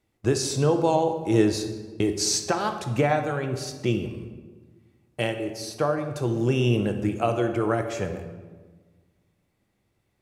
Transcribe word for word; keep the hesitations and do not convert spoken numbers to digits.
This snowball is, it stopped gathering steam and it's starting to lean the other direction.